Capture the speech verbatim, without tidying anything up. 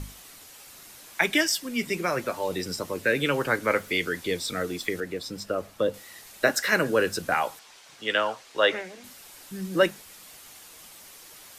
I guess when you think about like the holidays and stuff like that, you know, we're talking about our favorite gifts and our least favorite gifts and stuff, but that's kind of what it's about, you know, like, mm-hmm. like